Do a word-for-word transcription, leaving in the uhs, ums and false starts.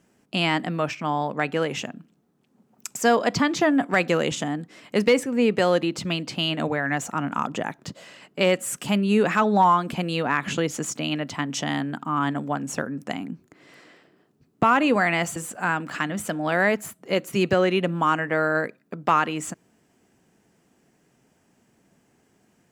and emotional regulation. So attention regulation is basically the ability to maintain awareness on an object. It's can you, how long can you actually sustain attention on one certain thing? Body awareness is um, kind of similar. It's it's the ability to monitor bodies.